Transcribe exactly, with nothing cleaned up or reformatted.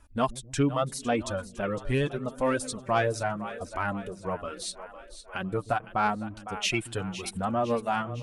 Not two months later, there appeared in the forests of Ryazan a band of robbers, and of that band the chieftain was none other than